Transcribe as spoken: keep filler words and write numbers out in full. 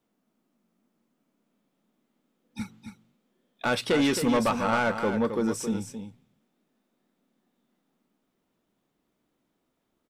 Acho que é isso, numa barraca, alguma coisa assim.